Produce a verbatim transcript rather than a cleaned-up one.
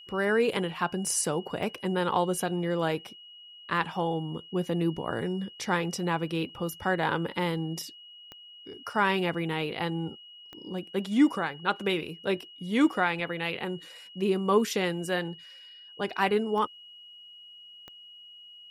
temporary and it happens so quick. And then all of a sudden you're like at home with a newborn trying to navigate postpartum and crying every night, and like like you crying, not the baby, like you crying every night, and the emotions, and like I didn't want